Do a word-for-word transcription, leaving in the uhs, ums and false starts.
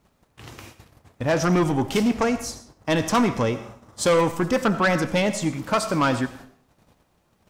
It has removable kidney plates and a tummy plate, so for different brands of pants, you can customize your